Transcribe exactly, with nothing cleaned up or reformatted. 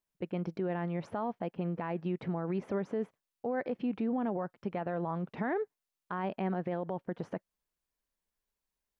begin to do it on yourself, I can guide you to more resources. Or if you do want to work together long term, I am available for just a